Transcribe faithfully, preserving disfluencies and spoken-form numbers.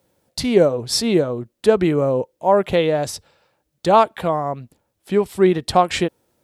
T O C O W O R K S dot com. Feel free to talk shit